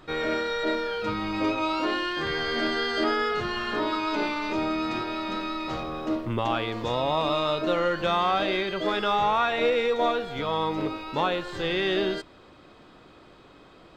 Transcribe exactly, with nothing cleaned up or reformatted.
My mother died when I was young, my sister